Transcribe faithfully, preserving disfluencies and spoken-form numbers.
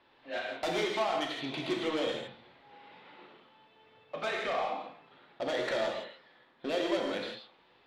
Have you five if you can kick it through here? I bet you can't. I bet you can't. You know you won't, mate.